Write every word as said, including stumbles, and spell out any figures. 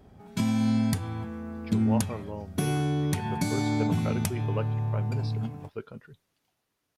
Jawaharlal Nehru became the first democratically elected Prime Minister of the country.